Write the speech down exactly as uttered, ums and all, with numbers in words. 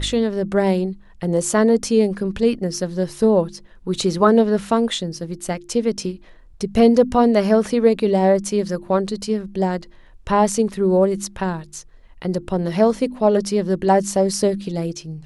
action of the brain and the sanity and completeness of the thought, which is one of the functions of its activity, depend upon the healthy regularity of the quantity of blood passing through all its parts, and upon the healthy quality of the blood so circulating.